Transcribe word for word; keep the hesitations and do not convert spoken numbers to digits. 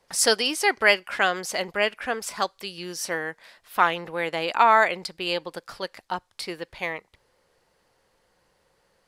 So these are breadcrumbs, and breadcrumbs help the user find where they are and to be able to click up to the parent.